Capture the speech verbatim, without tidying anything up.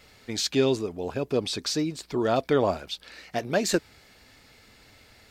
skills that will help them succeed throughout their lives. At Mesa